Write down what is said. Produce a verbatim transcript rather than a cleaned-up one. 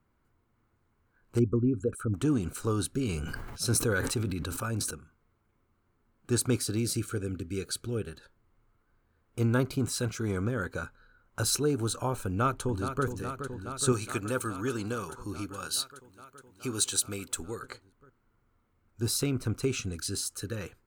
They believe that from doing flows being, since their activity defines them. This makes it easy for them to be exploited. In nineteenth century America, a slave was often not told his birthday, so he could never really know who he was. He was just made to work. The same temptation exists today.